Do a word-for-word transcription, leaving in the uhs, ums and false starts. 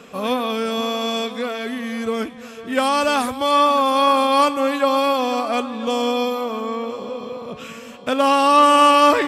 آیا غیر یا رحمان یا الله الهی